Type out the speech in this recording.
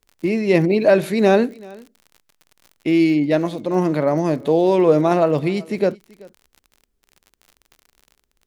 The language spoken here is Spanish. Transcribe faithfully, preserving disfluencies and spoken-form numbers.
y diez mil al final. Y ya nosotros nos encargamos de todo lo demás, la logística.